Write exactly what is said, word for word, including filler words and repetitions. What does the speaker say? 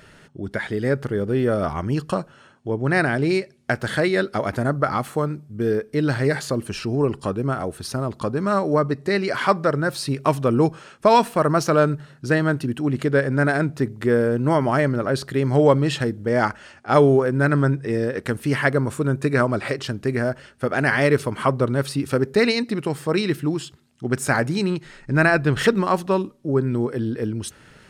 وتحليلات رياضية عميقة، وبناء عليه أتخيل أو أتنبأ عفوا بإيه اللي هيحصل في الشهور القادمة أو في السنة القادمة، وبالتالي أحضر نفسي أفضل له. فوفر مثلا زي ما أنت بتقولي كده إن أنا أنتج نوع معين من الآيس كريم هو مش هيتباع، أو إن أنا من كان في حاجة المفروض أنتجها وما لحقتش أنتجها، فبقى أنا عارف ومحضر نفسي. فبالتالي أنت بتوفري لي فلوس وبتساعديني إن أنا أقدم خدمة أفضل، وإنه المست...